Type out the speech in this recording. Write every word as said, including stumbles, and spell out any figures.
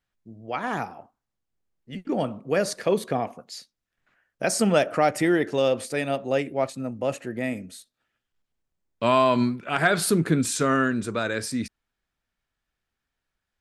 Wow. You going West Coast Conference. That's some of that criteria club staying up late watching them Buster games. Um, I have some concerns about S E C